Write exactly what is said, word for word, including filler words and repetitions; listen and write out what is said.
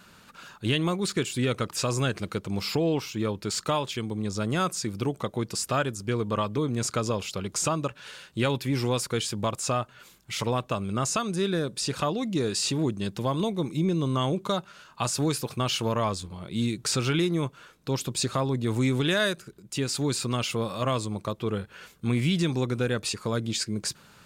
Я не могу сказать, что я как-то сознательно к этому шел, что я вот искал, чем бы мне заняться, и вдруг какой-то старец с белой бородой мне сказал, что Александр, я вот вижу вас в качестве борца с шарлатанами. На самом деле психология сегодня – это во многом именно наука о свойствах нашего разума. И, к сожалению, то, что психология выявляет, те свойства нашего разума, которые мы видим благодаря психологическим экспериментам,